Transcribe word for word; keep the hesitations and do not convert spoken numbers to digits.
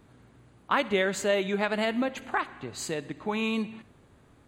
"I dare say you haven't had much practice," said the Queen.